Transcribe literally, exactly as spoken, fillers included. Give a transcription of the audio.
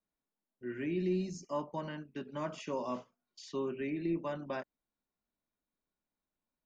Reilly's opponent did not show up, so Reilly won by